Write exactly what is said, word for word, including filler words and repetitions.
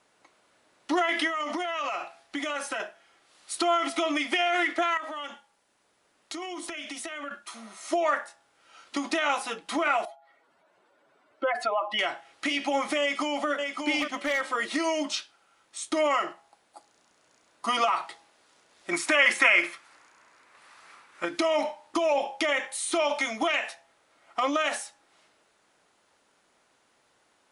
break your umbrella because the storm's going to be very powerful on Tuesday, December fourth, two thousand twelve. Best of luck to you. People in Vancouver, Vancouver, be prepared for a huge storm. Good luck. And stay safe. And don't go get soaking wet unless